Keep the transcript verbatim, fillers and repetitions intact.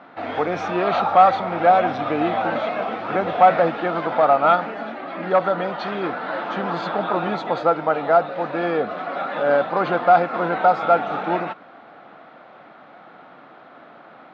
Por esse eixo passam milhares de veículos, grande parte da riqueza do Paraná e, obviamente, tínhamos esse compromisso com a cidade de Maringá de poder é, projetar, reprojetar a cidade do futuro.